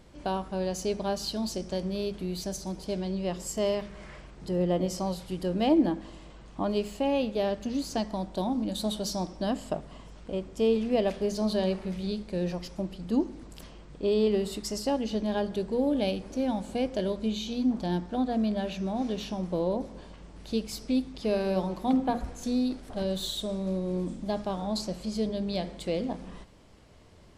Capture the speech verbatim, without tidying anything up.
Par la célébration cette année du cinq centième anniversaire de la naissance du domaine, en effet, il y a tout juste cinquante ans, mille neuf cent soixante-neuf, était élu à la présidence de la République Georges Pompidou, et le successeur du général de Gaulle a été en fait à l'origine d'un plan d'aménagement de Chambord qui explique euh, en grande partie euh, son apparence, sa physionomie actuelle.